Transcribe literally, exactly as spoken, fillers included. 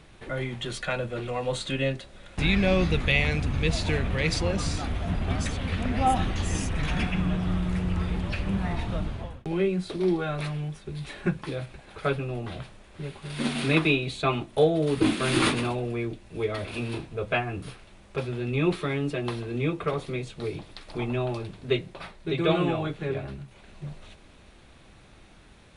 Are you just kind of a normal student? Do you know the band Mister Graceless? Yeah, quite normal. Maybe some old friends know we we are in the band, but the new friends and the new classmates we we know they they, they don't, don't know, know we play yeah. band.